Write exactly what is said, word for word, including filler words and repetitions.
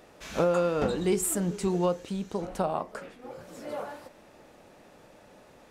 uh, listen to what people talk.